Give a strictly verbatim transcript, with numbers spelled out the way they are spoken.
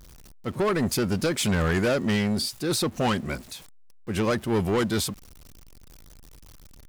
According to the dictionary, that means disappointment. Would you like to avoid disappointment?